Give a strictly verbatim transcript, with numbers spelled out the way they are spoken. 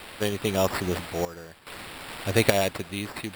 anything else to this border. I think I add to these two